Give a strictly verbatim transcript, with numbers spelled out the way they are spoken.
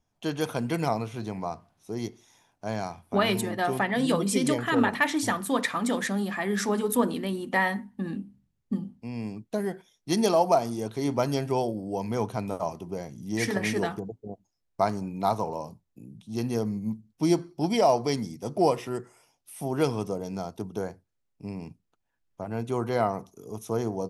这这很正常的事情吧。所以，哎呀，反我也觉得，正就反正有一些因为这就看吧，件事儿，他是想嗯做长久生意，还是说就做你那一单？嗯嗯，嗯，但是人家老板也可以完全说我没有看到，对不对？也是的，可能有别是的，的人把你拿走了，嗯人家不不必要为你的过失负任何责任呢，对不对？嗯。反正就是这样，呃所以我